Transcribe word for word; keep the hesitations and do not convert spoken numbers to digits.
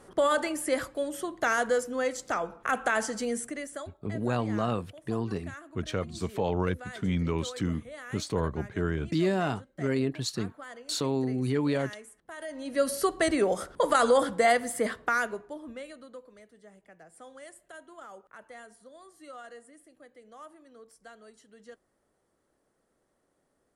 podem ser consultadas no edital. A taxa de inscrição é well-loved building, which happens to fall right between those two historical periods. Yeah, very interesting. So here we are. Para nível superior. O valor deve ser pago por meio do documento de arrecadação estadual até às onze horas e cinquenta e nove minutos da noite do dia